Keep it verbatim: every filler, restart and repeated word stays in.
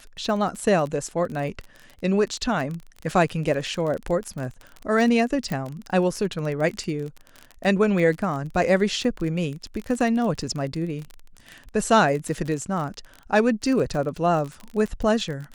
shall not sail this fortnight, in which time, if I can get ashore at Portsmouth, or any other town, I will certainly write to you, and when we are gone, by every ship we meet, because I know it is my duty. Besides, if it is not, I would do it out of love, with pleasure,